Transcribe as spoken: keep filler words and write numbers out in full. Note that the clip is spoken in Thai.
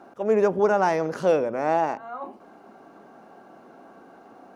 ก็ไม่รู้จะพูดอะไรมันเขินนะ